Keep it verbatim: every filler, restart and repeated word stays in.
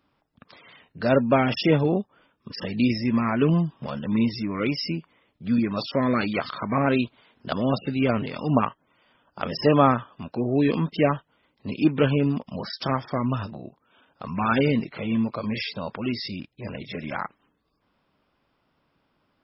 Garba Shehu, msaidizi maalum mwandamizi wa rais juu ya masuala ya habari na mawasiliano ya umma, amesema mkuu huyo mpya ni Ibrahim Mustafa Magu ambaye ni kaimu kamishna wa polisi ya Nigeria.